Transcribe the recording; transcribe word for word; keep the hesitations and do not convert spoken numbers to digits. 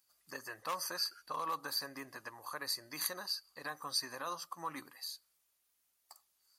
Desde entonces, todos los descendientes de mujeres indígenas eran considerados como libres.